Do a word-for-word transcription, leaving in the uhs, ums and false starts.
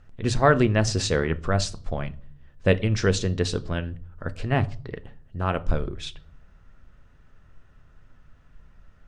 it is hardly necessary to press the point that interest and discipline are connected, not opposed.